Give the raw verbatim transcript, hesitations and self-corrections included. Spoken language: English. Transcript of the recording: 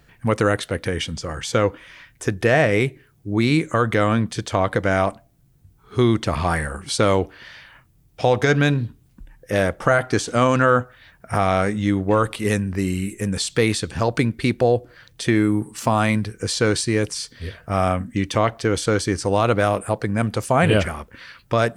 and what their expectations are. So today we are going to talk about who to hire. So Paul Goodman, a practice owner, uh, you work in the in the space of helping people to find associates. Yeah. Um, you talk to associates a lot about helping them to find yeah. a job. But